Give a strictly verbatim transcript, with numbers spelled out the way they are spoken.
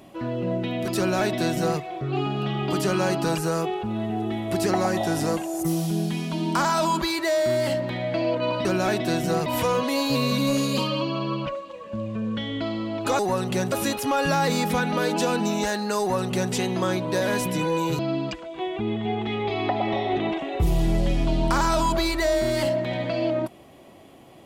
Put your lighters up, put your lighters up, put your lighters up. I will be there. Your lighters up for me. No one can, cause it's my life and my journey, and no one can change my destiny. I will be there.